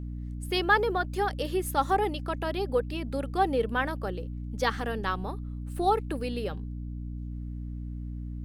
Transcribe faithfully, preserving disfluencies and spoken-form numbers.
ସେମାନେ ମଧ୍ୟ ଏହି ସହର ନିକଟରେ ଗୋଟିଏ ଦୁର୍ଗ ନିର୍ମାଣ କଲେ, ଯାହାର ନାମ ଫୋର୍ଟ ୱିଲିୟମ୍ ।